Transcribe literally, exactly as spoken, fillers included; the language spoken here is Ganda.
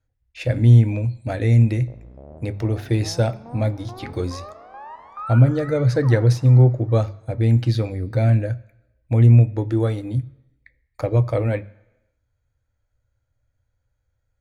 Shamim Malende ne Pulofeesa Maggie Kigozi. Amannya g'abasajja abasinga okuba ab'enkizo mu Uganda mulimu Bobi Wine, Kabaka Ronald